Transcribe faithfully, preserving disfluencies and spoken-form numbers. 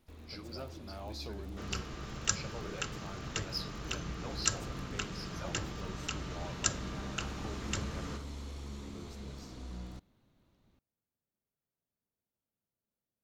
Je vous invite, and I also remember Michelle over that time, that's no seven days that would go through all right now. I hope you don't ever lose this.